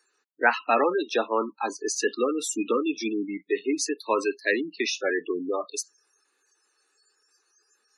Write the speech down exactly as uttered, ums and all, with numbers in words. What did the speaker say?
رهبران جهان از استقلال سودان جنوبی به حیث تازه‌ترین کشور دنیا است.